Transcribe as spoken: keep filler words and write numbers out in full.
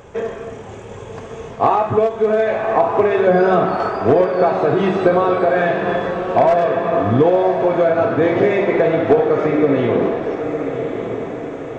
आप लोग जो है अपने जो है ना वोट का सही इस्तेमाल करें और लोगों को जो है ना देखें कि कहीं बोकसी तो नहीं हो।